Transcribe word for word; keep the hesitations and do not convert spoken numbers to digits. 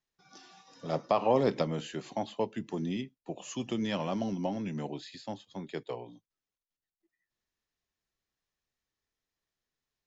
La parole est à Monsieur François Pupponi, pour soutenir l'amendement numéro six cent soixante-quatorze.